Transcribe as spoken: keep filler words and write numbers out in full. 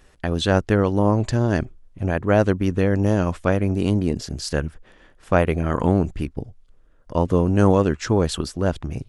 I was out there a long time, and I'd rather be there now fighting the Indians instead of fighting our own people, although no other choice was left me.